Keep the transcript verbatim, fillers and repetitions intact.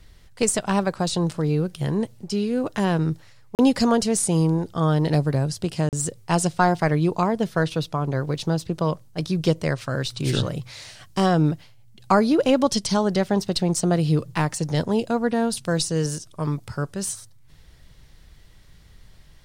Okay, so I have a question for you again. Do you, um, when you come onto a scene on an overdose, because as a firefighter, you are the first responder, which most people, like you get there first usually. Sure. Um, are you able to tell the difference between somebody who accidentally overdosed versus on purpose?